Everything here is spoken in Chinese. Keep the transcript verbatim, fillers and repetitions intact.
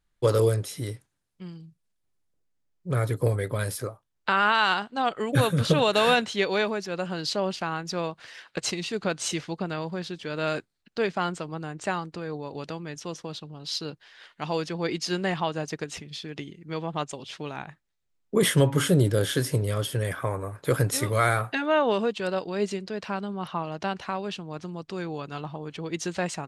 我的问题，嗯。那就跟我没关系了。啊，那如果不是我的问题，我也会觉得很受伤，就呃情绪可起伏，可能会是觉得对方怎么能这样对我，我都没做错什么事，然后我就会一直内耗在这个情绪里，没有办法走出来。为什么不是你的事情你要去内耗呢？就很因为奇怪啊。因为我会觉得我已经对他那么好了，但他为什么这么对我呢？然后我就会一直在想